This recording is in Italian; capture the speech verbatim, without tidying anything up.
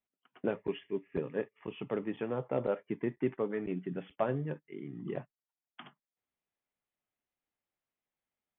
La costruzione fu supervisionata da architetti provenienti da Spagna e India.